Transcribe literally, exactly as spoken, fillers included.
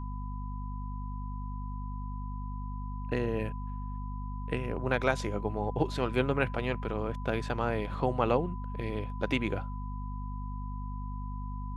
Eh, eh, una clásica como... oh, se me olvidó el nombre en español, pero esta que se llama eh, Home Alone, eh, la típica.